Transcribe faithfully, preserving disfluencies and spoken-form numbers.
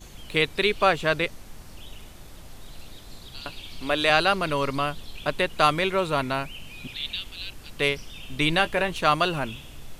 ਖੇਤਰੀ ਭਾਸ਼ਾ ਦੇ ਮਲਿਆਲਾ ਮਨੋਰਮਾ ਅਤੇ ਤਾਮਿਲ ਰੋਜ਼ਾਨਾ ਅਤੇ ਦਿਨਾਕਰਨ ਸ਼ਾਮਲ ਹਨ।